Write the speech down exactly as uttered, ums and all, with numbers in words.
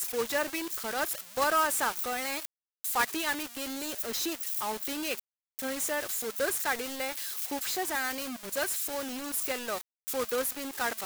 Exposure बीन खरोच बरो आसा कळ्ळें. फाटीं आमी गेल्लीं अशीच आउटिंगेक, थंयसर फोटोज काडिल्ले. खुबश्या जाणांनी म्हजोच फोन यूज केल्लो फोटोज बीन काडपाक.